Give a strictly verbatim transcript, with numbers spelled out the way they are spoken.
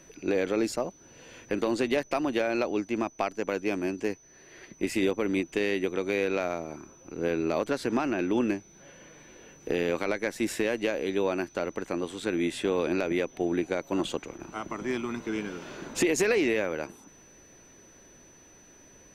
le he realizado. Entonces ya estamos ya en la última parte prácticamente. Y si Dios permite, yo creo que la, la otra semana, el lunes, eh, ojalá que así sea, ya ellos van a estar prestando su servicio en la vía pública con nosotros, ¿no? A partir del lunes que viene. Sí, esa es la idea, ¿verdad?